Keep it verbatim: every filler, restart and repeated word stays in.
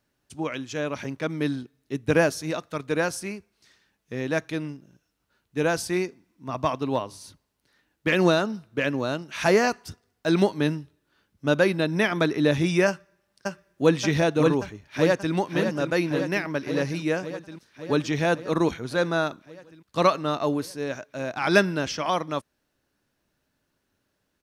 الأسبوع الجاي رح نكمل الدراسة، هي أكتر دراسة لكن دراسة مع بعض الوعظ بعنوان بعنوان حياة المؤمن ما بين النعمة الإلهية والجهاد الروحي. حياة المؤمن ما بين النعمة الإلهية والجهاد الروحي. وزي ما قرأنا أو أعلنا شعارنا